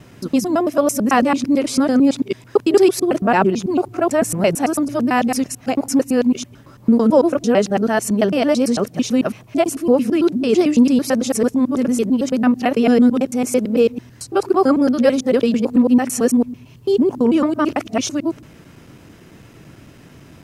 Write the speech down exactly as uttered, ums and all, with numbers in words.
Isso é uma velocidade internacional. O que isso é trabalho no processo é essa velocidade no novo projeto da dotação de eleges ao texto e esse foi o desejo de isso da gestão do desenho de uma tarefa no D C B. Nós colocamos do direito de comunicação e incluiu uma parte